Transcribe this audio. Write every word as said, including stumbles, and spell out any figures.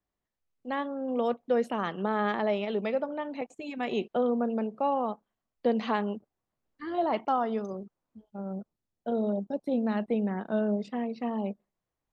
นั่งรถโดยสารมาอะไรเงี้ยหรือไม่ก็ต้องนั่งแท็กซี่มาอีกเออมันมันก็เดินทางใช่หลายต่ออยู่เออเออก็จริงนะจริงนะเออใช่ใช่